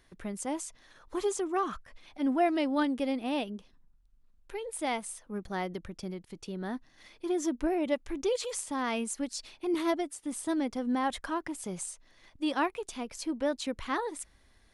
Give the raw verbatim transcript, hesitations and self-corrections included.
"Princess, what is a rock, and where may one get an egg?" "Princess," replied the pretended Fatima, "it is a bird of prodigious size which inhabits the summit of Mount Caucasus. The architects who built your palace